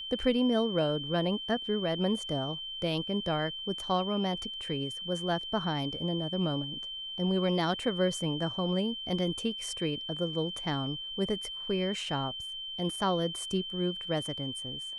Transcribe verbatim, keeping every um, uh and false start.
The pretty mill road running up through Redmond Still, dank and dark with tall romantic trees, was left behind in another moment, and we were now traversing the homely and antique street of the little town with its queer shops and solid steep-roofed residences.